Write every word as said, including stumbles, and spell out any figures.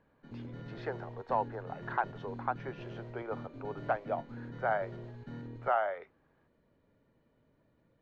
以及现场的照片来看的时候，他确实是堆了很多的弹药在在